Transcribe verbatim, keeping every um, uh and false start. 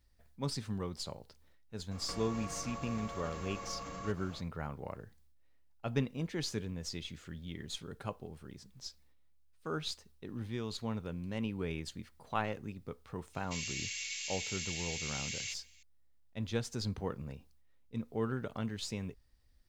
mostly from road salt, has been slowly seeping into our lakes, rivers, and groundwater. I've been interested in this issue for years for a couple of reasons. First, it reveals one of the many ways we've quietly but profoundly altered the world around us. And just as importantly, in order to understand the